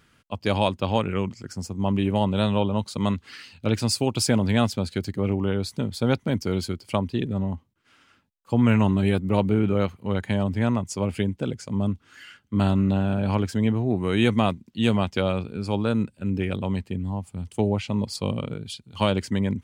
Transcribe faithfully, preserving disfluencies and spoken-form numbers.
att jag alltid har det roligt liksom, så att man blir ju van i den rollen också. Men jag har liksom svårt att se någonting annat som jag skulle tycka var roligare just nu. Sen vet man inte hur det ser ut i framtiden. Och kommer det någon och ger ett bra bud och jag, och jag kan göra någonting annat, så varför inte liksom. Men, men jag har liksom ingen behov. Och i, och med, I och med att jag sålde en, en del av mitt innehav för två år sedan då, så har jag liksom ingen